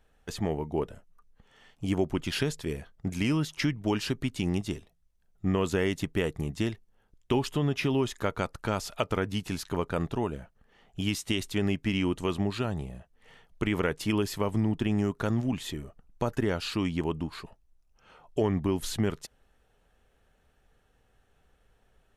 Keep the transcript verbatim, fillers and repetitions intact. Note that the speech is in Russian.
восьмого года. Его путешествие длилось чуть больше пяти недель. Но за эти пять недель то, что началось как отказ от родительского контроля, естественный период возмужания, превратилось во внутреннюю конвульсию, потрясшую его душу. Он был в смерти.